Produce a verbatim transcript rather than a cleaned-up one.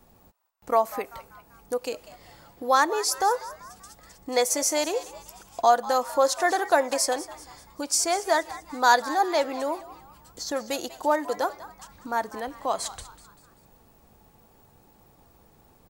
profit. Okay, one is the necessary or the first order condition which says that marginal revenue should be equal to the marginal cost.